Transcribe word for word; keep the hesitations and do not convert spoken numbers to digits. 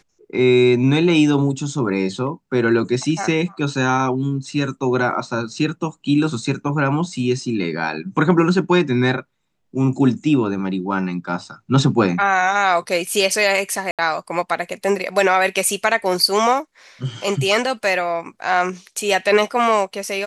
Eh, no he leído mucho sobre eso, pero lo que sí Ajá. sé es que, o sea, un cierto gra- o sea, ciertos kilos o ciertos gramos sí es ilegal. Por ejemplo, no se puede tener un cultivo de marihuana en casa. No se puede. Ah, ok, sí, eso ya es exagerado, como para qué tendría. Bueno, a ver, que sí para consumo, entiendo, pero am, si ya tenés como, qué sé yo.